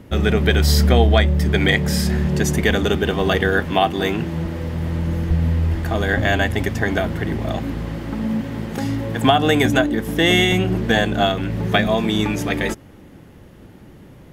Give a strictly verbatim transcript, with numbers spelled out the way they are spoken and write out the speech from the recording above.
A little bit of Skull White to the mix, just to get a little bit of a lighter modeling color, and I think it turned out pretty well. If modeling is not your thing, then um, by all means, like I said,